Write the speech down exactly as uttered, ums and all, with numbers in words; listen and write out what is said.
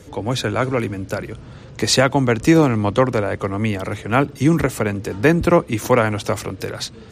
como es el agroalimentario, que se ha convertido en el motor de la economía regional y un referente dentro y fuera de nuestras fronteras.